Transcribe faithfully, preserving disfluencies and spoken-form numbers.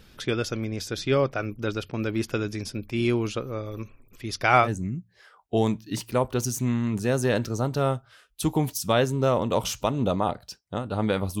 l'acció de l'administració, tant des del punt de vista dels incentius äh, fiskal. Und ich glaube, das ist ein sehr, sehr interessanter, zukunftsweisender und auch spannender Markt. Ja, da haben wir einfach